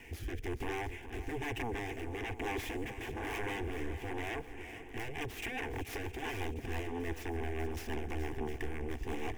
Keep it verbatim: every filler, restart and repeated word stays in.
It's fifty-three. I think I can be a better person forever, you know? And it's true. It's like, yeah, I, I make someone else that I don't have to make it with you.